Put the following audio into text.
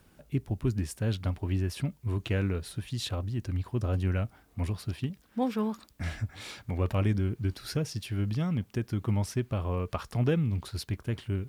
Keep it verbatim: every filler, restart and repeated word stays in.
et propose des stages d'improvisation vocale. Sophie Charby est au micro de Radiola. Bonjour Sophie. Bonjour. Bon, on va parler de, de tout ça si tu veux bien, mais peut-être commencer par, par Tandem, donc ce spectacle